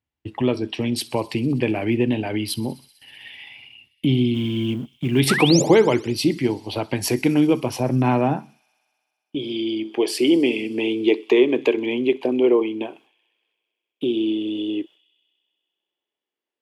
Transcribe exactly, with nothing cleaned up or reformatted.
películas de Trainspotting, de la vida en el abismo, y, y lo hice como un juego al principio, o sea, pensé que no iba a pasar nada, y pues sí, me, me inyecté, me terminé inyectando heroína, y